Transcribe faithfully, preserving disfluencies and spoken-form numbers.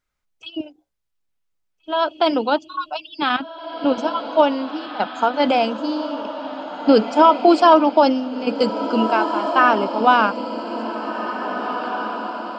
จริง แล้วแต่หนูก็ชอบไอ้นี่นะหนูชอบคนที่แบบเขาแสดงที่หนูชอบผู้เช่าทุกคนในตึกกึมกาพลาซ่าเลยเพราะว่า